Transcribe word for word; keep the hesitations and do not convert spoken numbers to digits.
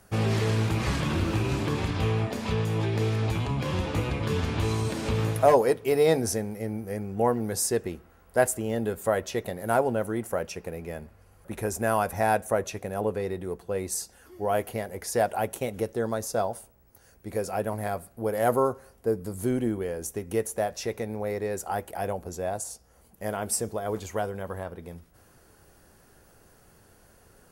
Oh, it, it ends in, in, in Lorman, Mississippi. That's the end of fried chicken, and I will never eat fried chicken again, because now I've had fried chicken elevated to a place where I can't accept, I can't get there myself, because I don't have whatever the, the voodoo is that gets that chicken the way it is, I, I don't possess, and I'm simply, I would just rather never have it again.